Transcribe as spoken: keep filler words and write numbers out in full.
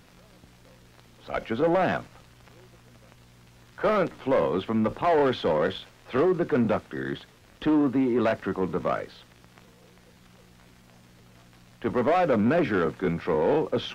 such as a lamp. Current flows from the power source through the conductors to the electrical device. To provide a measure of control, a